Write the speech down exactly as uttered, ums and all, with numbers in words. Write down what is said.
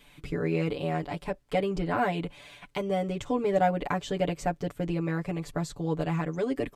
period, and I kept getting denied. And then they told me that I would actually get accepted for the American Express school, that I had a really good